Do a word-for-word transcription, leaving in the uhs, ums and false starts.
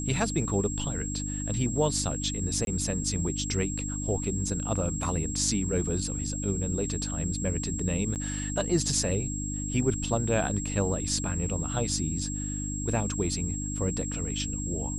He has been called a pirate, and he was such in the same sense in which Drake, Hawkins, and other valiant sea rovers of his own and later times merited the name. That is to say, he would plunder and kill a Spaniard on the high seas without waiting for a declaration of war.